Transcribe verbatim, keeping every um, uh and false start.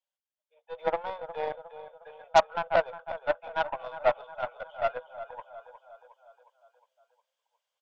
Interiormente, esta planta de gelatina con los brazos transversales.